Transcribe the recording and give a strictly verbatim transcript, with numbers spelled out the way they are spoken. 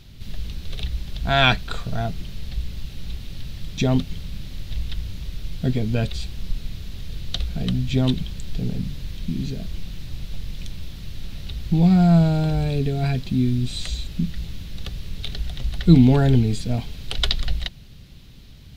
Ah, crap. Jump. Okay, that's... I jump, then I use that. Why do I have to use... Ooh, more enemies, oh.